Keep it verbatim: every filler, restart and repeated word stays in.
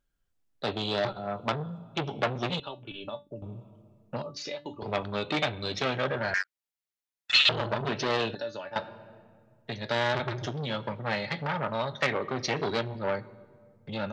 Tại vì, ờ, bắn cái vụ bắn dính hay không thì nó cũng nó sẽ phụ thuộc vào người kỹ năng người chơi nữa nên là có người chơi người ta giỏi thật thì người ta bắn trúng nhiều, còn cái này hack map là nó thay đổi cơ chế của game rồi, như là nó